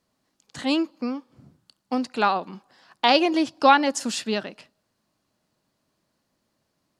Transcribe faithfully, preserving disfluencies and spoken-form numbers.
Trinken und Glauben. Eigentlich gar nicht so schwierig.